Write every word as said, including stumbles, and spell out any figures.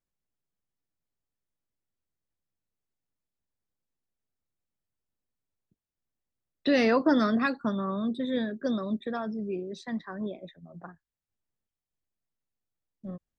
对，有可能他可能就是更能知道自己擅长演什么吧。嗯。